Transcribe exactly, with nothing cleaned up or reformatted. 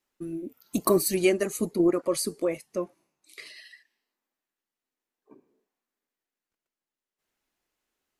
y construyendo el futuro, por supuesto.